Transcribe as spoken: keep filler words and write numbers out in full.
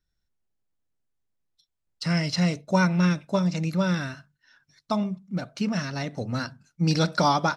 ใช่ๆกว้างมากกว้างชนิดว่าต้องแบบที่มหาลัยผมอะมีรถกอล์ฟอะ